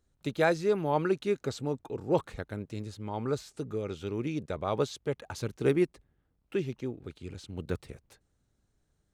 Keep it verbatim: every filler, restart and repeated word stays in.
تِکیازِ معاملہٕ کہِ قٕسمٕک رۄخ ہٮ۪کن تُہنٛدِس معاملس تہٕ غٲر ضروٗری دباوس پٮ۪ٹھ اثر ترٲوِتھ، تُہۍ ہٮ۪کِو ؤکیٖلس مُدت ہٮ۪تھ ۔